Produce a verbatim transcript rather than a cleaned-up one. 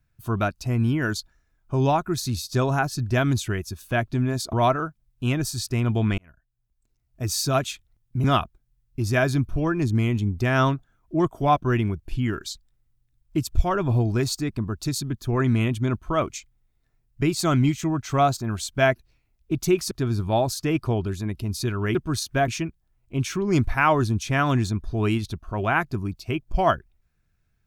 For about ten years, Holacracy still has to demonstrate its effectiveness in a broader and a sustainable manner. As such, managing up is as important as managing down or cooperating with peers. It's part of a holistic and participatory management approach. Based on mutual trust and respect, it takes the activities of all stakeholders into consideration, the perspective, and truly empowers and challenges employees to proactively take part